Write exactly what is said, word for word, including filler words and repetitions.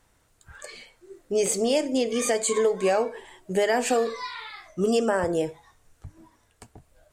Niezmiernie lizać lubiał, wyrażał mniemanie